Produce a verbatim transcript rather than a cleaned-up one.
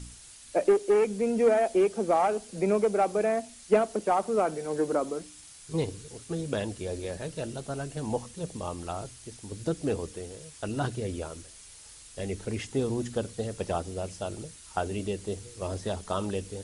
ए, एक दिन जो है एक हजार दिनों के बराबर है या पचास हजार दिनों के बराबर? नहीं, उसमें ये बयान किया गया है कि अल्लाह ताला के मुख्तलिफ मामलात जिस मुद्दत में होते हैं अल्लाह के अय्याम है, यानी फरिश्ते उरूज करते हैं पचास हज़ार साल में, हाज़री देते हैं, वहाँ से अहकाम लेते हैं,